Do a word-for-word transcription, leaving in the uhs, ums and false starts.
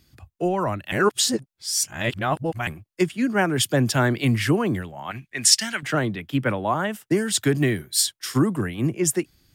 or on If you'd rather spend time enjoying your lawn instead of trying to keep it alive, there's good news. TruGreen is the